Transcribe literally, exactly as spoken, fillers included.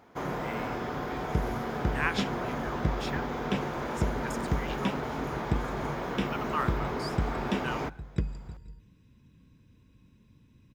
a nationally known champion. So I guess it's regional. Live and learn, folks. You know.